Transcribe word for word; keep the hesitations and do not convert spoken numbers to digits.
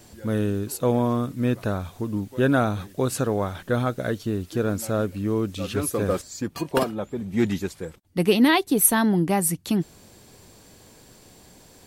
mai tsawon mita hudu yana kosarwa don haka ake kiransa biodigester. Daga ina ake samun gazikin?